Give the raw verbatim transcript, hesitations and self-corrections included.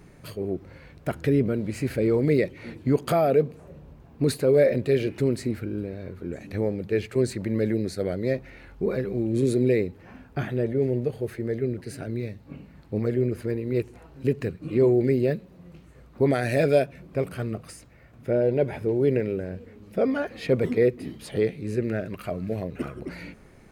تقريبا بصفة يومية يقارب مستوى إنتاج التونسي في الواحد. هو إنتاج تونسي بين مليون وسبعمية وزوز ملايين، احنا اليوم نضخه في مليون وتسعمية ومليون وثمانمية لتر يوميا، ومع هذا تلقى النقص. فنبحث وين فما شبكات صحيح يلزمنا نقاوموها ونحاربوها.